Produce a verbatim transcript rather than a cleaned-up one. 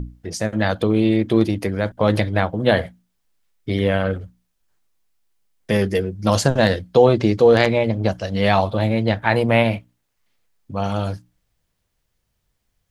Để xem nào, tôi tôi thì thực ra coi nhạc nào cũng nhảy. Thì ờ, để để nói xem này, tôi thì tôi hay nghe nhạc Nhật là nhiều, tôi hay nghe nhạc anime. Và